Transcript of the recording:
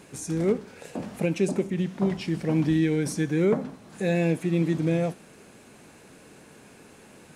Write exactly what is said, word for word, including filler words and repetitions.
O S C E, Francesco Filippucci from the O E C D E, and Philin Widmer